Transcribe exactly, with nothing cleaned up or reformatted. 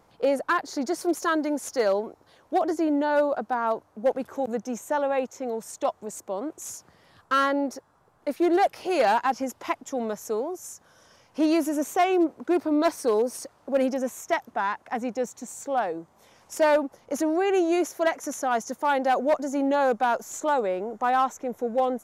is actually just from standing still, what does he know about what we call the decelerating or stop response? And if you look here at his pectoral muscles, he uses the same group of muscles when he does a step back as he does to slow. So it's a really useful exercise to find out what does he know about slowing by asking for one